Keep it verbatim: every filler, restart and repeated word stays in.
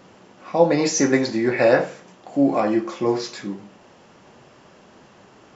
How many siblings do you have? Who are you close to?